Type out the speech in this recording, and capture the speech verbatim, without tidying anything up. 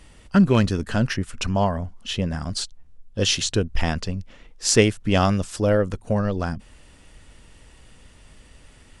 "I'm going to the country for tomorrow," she announced, as she stood panting, safe beyond the flare of the corner lamp.